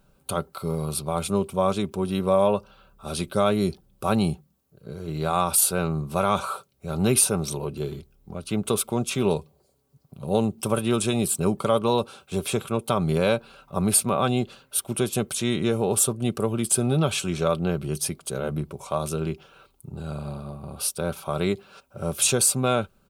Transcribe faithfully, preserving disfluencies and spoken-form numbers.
tak s vážnou tváří podíval a říká jí, paní, já jsem vrah, já nejsem zloděj. A tím to skončilo. On tvrdil, že nic neukradl, že všechno tam je a my jsme ani skutečně při jeho osobní prohlídce nenašli žádné věci, které by pocházely z té fary. Vše jsme